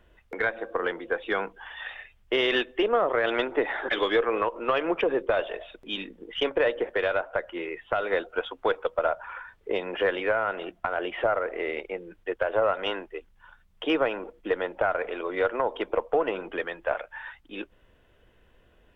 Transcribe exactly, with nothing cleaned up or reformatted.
Gracias por la invitación. El tema realmente del gobierno no, no hay muchos detalles y siempre hay que esperar hasta que salga el presupuesto para en realidad analizar eh, en, detalladamente qué va a implementar el gobierno o qué propone implementar. Y